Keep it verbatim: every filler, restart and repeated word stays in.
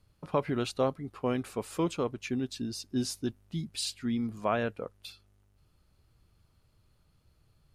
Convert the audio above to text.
Another popular stopping point for photo opportunities is the Deep Stream Viaduct.